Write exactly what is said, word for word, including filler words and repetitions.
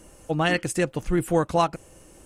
all night. I can stay up till three, four o'clock